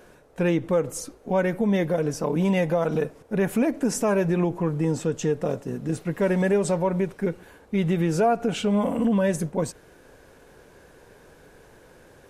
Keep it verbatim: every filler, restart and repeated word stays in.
trei părți oarecum egale sau inegale, reflectă starea de lucruri din societate, despre care mereu s-a vorbit că e divizată și nu mai este posibil.